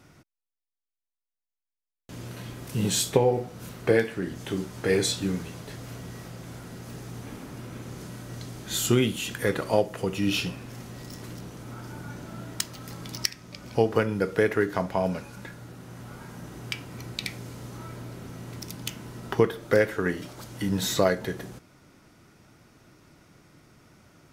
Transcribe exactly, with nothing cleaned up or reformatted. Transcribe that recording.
Install battery to base unit. Switch at off position. Open the battery compartment. Put battery inside it.